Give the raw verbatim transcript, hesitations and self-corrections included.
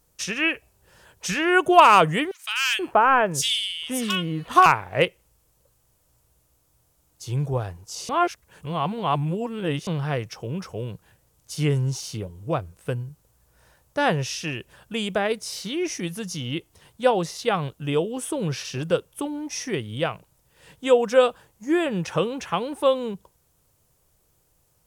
十直挂云帆济彩。尽管阿阿阿木类伤害重重，艰险万分，但是李白期许自己要像刘宋时的宗悫一样，有着愿乘长风